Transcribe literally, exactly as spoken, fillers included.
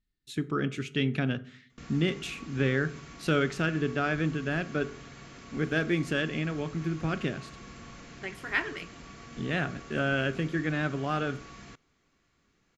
super interesting kind of niche there. So excited to dive into that. But with that being said, Anna, welcome to the podcast. Thanks for having me. Yeah, uh, I think you're going to have a lot of